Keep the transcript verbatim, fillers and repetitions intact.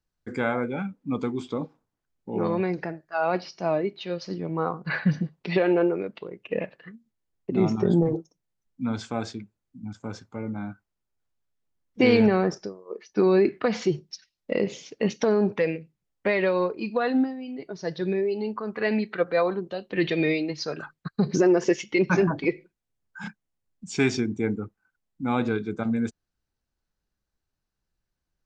¿Te quedar allá? ¿No te gustó? No, O me encantaba, yo estaba dichosa, yo amaba, pero no, no me pude quedar, no, no es, tristemente. no es fácil, no es fácil para nada. Sí, Eh, no, estuvo, estuvo, di- pues sí, es, es todo un tema, pero igual me vine, o sea, yo me vine en contra de mi propia voluntad, pero yo me vine sola, o sea, no sé si tiene sentido. sí, sí, entiendo. No, yo, yo también